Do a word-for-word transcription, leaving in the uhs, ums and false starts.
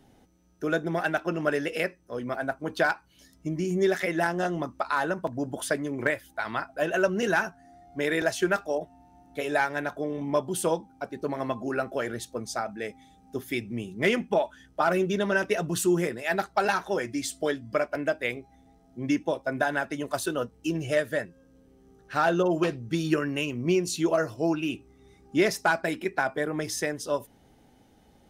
Tulad ng mga anak ko nung maliliit, o yung mga anak mo, Cha, hindi nila kailangang magpaalam pagbubuksan yung ref, tama? Dahil alam nila, may relasyon ako, kailangan akong mabusog, at ito mga magulang ko ay responsable to feed me. Ngayon po, para hindi naman natin abusuhin, eh anak pala ako eh, di spoiled brat ang dating, hindi po, tandaan natin yung kasunod, in heaven, hallowed be your name, means you are holy. Yes, tatay kita, pero may sense of